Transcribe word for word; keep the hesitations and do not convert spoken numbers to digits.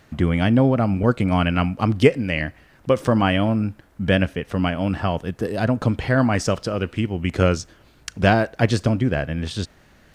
doing. I know what I'm working on, and I'm I'm getting there. But for my own benefit, for my own health, it, I don't compare myself to other people because that I just don't do that. And it's just